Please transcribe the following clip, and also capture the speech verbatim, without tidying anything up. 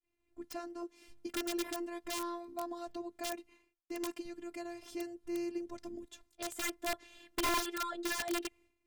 escuchando. Y con Alejandra acá vamos a tocar temas que yo creo que a la gente le importa mucho. Exacto, pero yo le